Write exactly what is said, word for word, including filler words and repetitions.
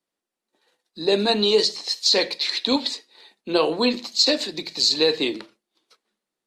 Laman i as-d-tettak tektubt neɣ win tettaf deg tezlatin.